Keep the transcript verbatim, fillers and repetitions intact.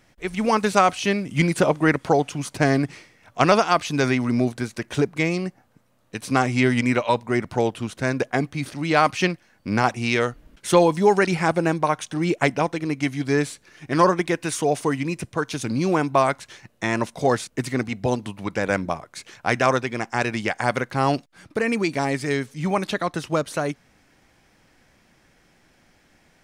If you want this option, you need to upgrade to Pro Tools ten. Another option that they removed is the clip gain. It's not here. You need to upgrade to Pro Tools ten. The M P three option, not here. So if you already have an M box three, I doubt they're going to give you this. In order to get this software, you need to purchase a new M box. And of course, it's going to be bundled with that M box. I doubt that they're going to add it to your Avid account. But anyway, guys, if you want to check out this website,